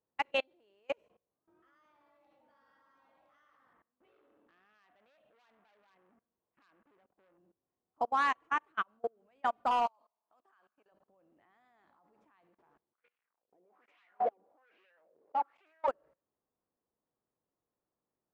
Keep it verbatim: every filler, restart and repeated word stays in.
again please อ่าตอนนี้ one by one ถามทีละคนเพราะว่าถ้าถามหมู่ไม่ยอมตอบต้องถามทีละคนอ่าเอาผู้ชายดีกว่าวันนี้ผู้ชายไม่ยอมพูดเลยก็พูด